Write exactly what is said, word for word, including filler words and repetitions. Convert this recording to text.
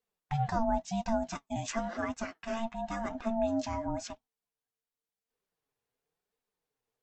各位知道鰂魚涌海澤街邊間雲吞麵最好食？